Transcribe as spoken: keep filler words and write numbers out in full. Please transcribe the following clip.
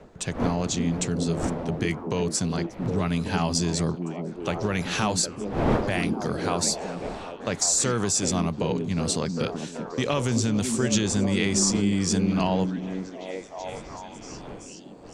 technology in terms of the big boats and like running houses or like running house bank or house like services on a boat, you know, so like the the ovens and the fridges and the A Cs and all of